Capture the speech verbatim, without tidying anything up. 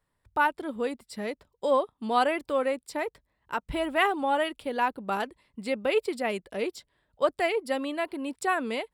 पात्र होइत छथि ओ मड़ड़ि तोड़ैत छथि आ फेर वैह मड़ड़ि खयलाक बाद जे बचि जाइत अछि ओतय जमीनक नीचाँमे